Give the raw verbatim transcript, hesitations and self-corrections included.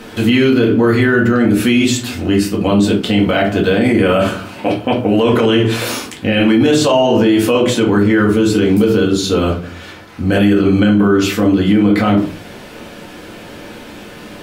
The view that were here during the feast, at least the ones that came back today uh, locally, and we miss all the folks that were here visiting with us, uh, many of the members from the Yuma Congregation.